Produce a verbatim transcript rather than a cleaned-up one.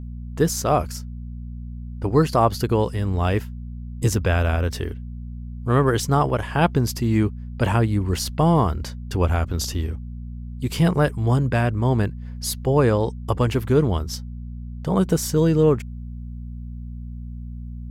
This sucks. The worst obstacle in life is a bad attitude. Remember, it's not what happens to you, but how you respond to what happens to you. You can't let one bad moment spoil a bunch of good ones. Don't let the silly little